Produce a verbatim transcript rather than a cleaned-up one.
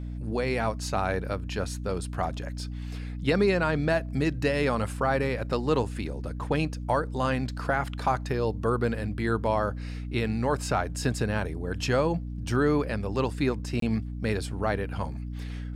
way outside of just those projects. Yemi and I met midday on a Friday at the Littlefield, a quaint art-lined craft cocktail, bourbon, and beer bar in Northside, Cincinnati, where Joe, Drew, and the Littlefield team made us right at home.